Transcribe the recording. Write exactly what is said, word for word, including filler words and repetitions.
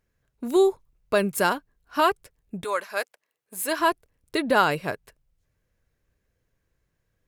وُہ پنٛژاہ ہتھ ڈۄڈ ہتھ زٕ ہتھ تہٕ ڈاے ہتھ۔